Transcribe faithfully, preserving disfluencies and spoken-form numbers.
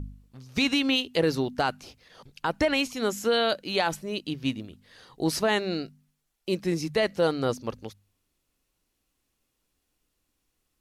видими резултати. А те наистина са ясни и видими. Освен интензитета на смъртността,